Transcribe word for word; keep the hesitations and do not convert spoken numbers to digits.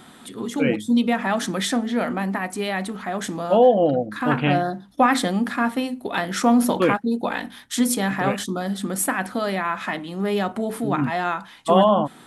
就说我去对，那边还有什么圣日耳曼大街呀、就还有什么呃哦咖，OK，呃花神咖啡馆、双叟咖对啡馆，之前还有对，什么什么萨特呀、海明威呀、波伏娃嗯，呀，就是哦。